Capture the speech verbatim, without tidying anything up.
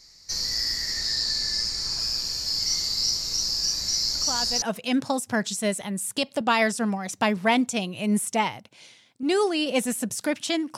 Closet of impulse purchases and skip the buyer's remorse by renting instead. Nuuly is a subscription